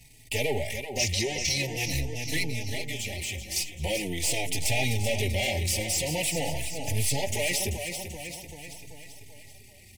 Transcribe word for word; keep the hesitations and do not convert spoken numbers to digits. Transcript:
Getaway, Getaway, like European linen, premium luggage options, buttery soft Italian leather bags, and so much more. And it's all priced at